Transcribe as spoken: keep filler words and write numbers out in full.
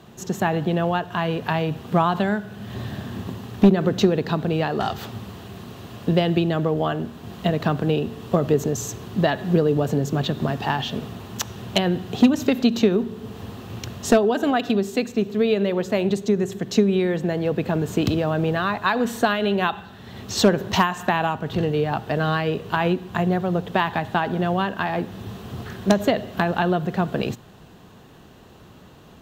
Decided, you know what, I, I'd rather be number two at a company I love than be number one at a company or a business that really wasn't as much of my passion. And he was fifty-two, so it wasn't like he was sixty-three and they were saying, just do this for two years and then you'll become the C E O. I mean, I, I was signing up sort of past that opportunity up, and I, I, I never looked back. I thought, you know what, I, I, that's it. I, I love the company.